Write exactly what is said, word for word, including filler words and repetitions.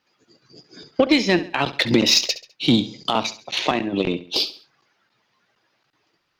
What is an alchemist? He asked finally.